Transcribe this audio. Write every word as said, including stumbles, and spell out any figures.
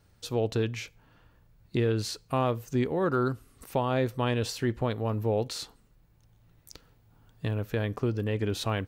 voltage is of the order five minus three point one volts. And if I include the negative sign